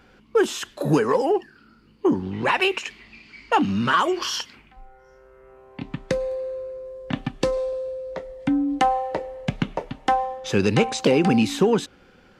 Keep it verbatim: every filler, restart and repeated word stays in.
A squirrel? A rabbit? A mouse? So the next day when he saw...